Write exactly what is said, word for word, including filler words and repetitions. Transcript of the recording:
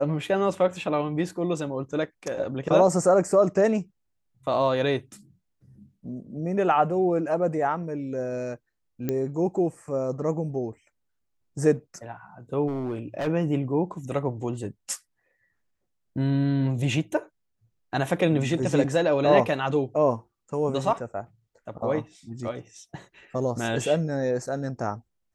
انا المشكله إن انا ما اتفرجتش على ون بيس كله زي ما قلت لك قبل كده. خلاص اسالك سؤال تاني. فاه يا ريت. مين العدو الابدي يا عم ل- لجوكو في دراجون بول زد؟ العدو الابدي لجوكو في دراجون بول زد. امم فيجيتا. انا فاكر ان فيجيتا في فيجيتا، الاجزاء الاولانيه اه كان عدو. اه هو ده صح؟ فيجيتا فعلا. طب اه كويس فيجيتا. كويس. خلاص ماشي. اسالني اسالني انت يا عم.